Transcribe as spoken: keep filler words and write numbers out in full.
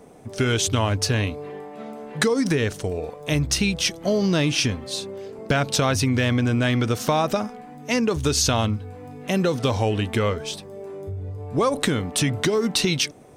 Verse nineteen. Go therefore and teach all nations, baptizing them in the name of the Father, and of the Son, and of the Holy Ghost. Welcome to Go Teach